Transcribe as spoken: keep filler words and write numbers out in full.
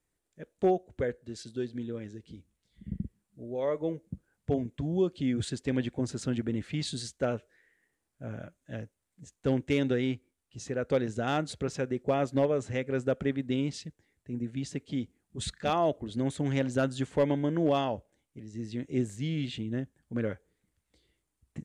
É pouco perto desses dois milhões aqui. O órgão pontua que o sistema de concessão de benefícios está, uh, uh, estão tendo aí que ser atualizados para se adequar às novas regras da Previdência, tendo em vista que os cálculos não são realizados de forma manual, eles exigem, exigem né, ou melhor,